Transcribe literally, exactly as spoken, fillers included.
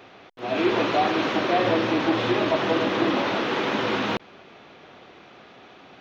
Ngayon, dami sa pera, sibuk sila, pagkakas sila.